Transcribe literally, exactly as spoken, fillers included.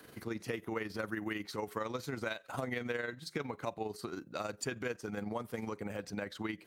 weekly takeaways every week. So for our listeners that hung in there, just give them a couple uh, tidbits and then one thing looking ahead to next week.